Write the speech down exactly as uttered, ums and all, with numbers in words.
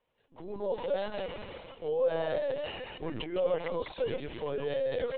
god måte, og, og du har vært å sørge for